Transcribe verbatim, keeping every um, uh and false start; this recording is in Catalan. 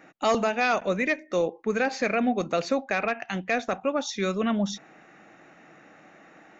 El degà o director podrà ser remogut del seu càrrec en cas d'aprovació d'una moció.